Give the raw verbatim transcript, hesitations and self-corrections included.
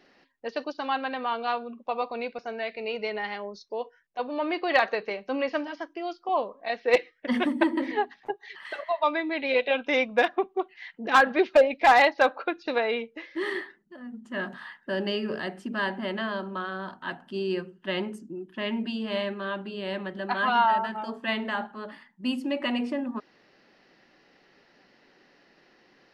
जैसे कुछ सामान मैंने मांगा, उनको पापा को नहीं पसंद है कि नहीं देना है उसको, तब वो मम्मी को ही डांटते थे, तुम नहीं समझा सकती हो उसको ऐसे। तो वो मम्मी मीडिएटर थी एकदम। डांट भी वही खाए, सब कुछ वही। अच्छा। तो नहीं, अच्छी बात है ना, माँ आपकी फ्रेंड्स फ्रेंड भी है, माँ भी है, मतलब माँ से हाँ ज्यादा तो हाँ। फ्रेंड, आप बीच में कनेक्शन